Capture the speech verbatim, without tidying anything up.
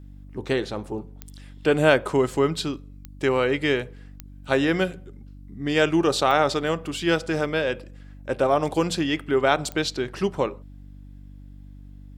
lokalsamfund. Den her K F U M-tid, det var ikke herhjemme mere lut og sejre, og så nævnte du siger også det her med, at, at der var nogle grunde til, at I ikke blev verdens bedste klubhold.